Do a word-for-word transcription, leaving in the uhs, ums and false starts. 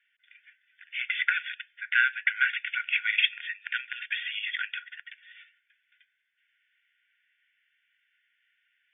She discovered that there were dramatic fluctuations in the number of procedures conducted.